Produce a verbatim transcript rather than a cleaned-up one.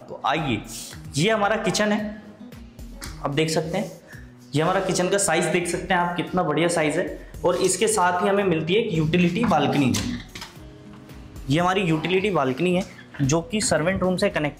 तो आइए, ये हमारा किचन है, आप देख सकते हैं ये हमारा किचन का साइज देख सकते हैं आप, कितना बढ़िया साइज है। और इसके साथ ही हमें मिलती है एक यूटिलिटी बालकनी। ये हमारी यूटिलिटी बालकनी है जो कि सर्वेंट रूम से कनेक्टेड